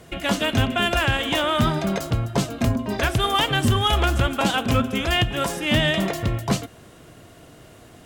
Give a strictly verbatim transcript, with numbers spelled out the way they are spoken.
Kangana balayo Nazuwa nazuwa manzamba a clôturer dossier